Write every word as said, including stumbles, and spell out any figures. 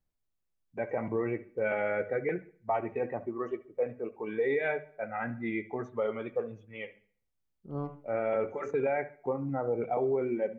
ده كان بروجكت كاجل. بعد كده كان في بروجكت تاني في الكليه، كان عندي كورس بايوميديكال انجينير. اه. الكورس ده كنا بالاول